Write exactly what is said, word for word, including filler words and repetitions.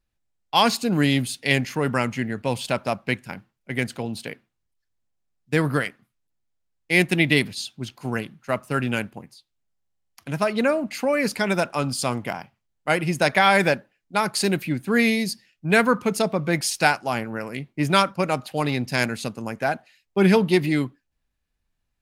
Austin Reeves and Troy Brown Junior both stepped up big time against Golden State. They were great. Anthony Davis was great, dropped thirty-nine points. And I thought, you know, Troy is kind of that unsung guy, right? He's that guy that knocks in a few threes, never puts up a big stat line, really. He's not putting up twenty and ten or something like that, but he'll give you